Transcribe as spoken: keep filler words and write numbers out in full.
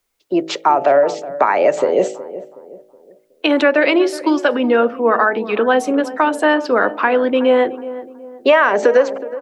each other's biases. And are there any schools that we know of who are already utilizing this process, who are piloting it? Yeah, so this